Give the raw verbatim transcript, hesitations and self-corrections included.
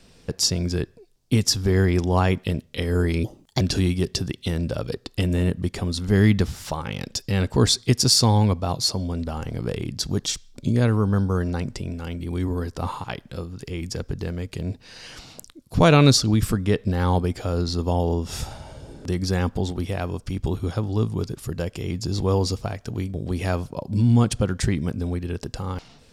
that sings it, it's very light and airy until you get to the end of it. And then it becomes very defiant. And of course, it's a song about someone dying of AIDS, which you got to remember in nineteen ninety, we were at the height of the AIDS epidemic. And quite honestly, we forget now because of all of the examples we have of people who have lived with it for decades, as well as the fact that we we have much better treatment than we did at the time.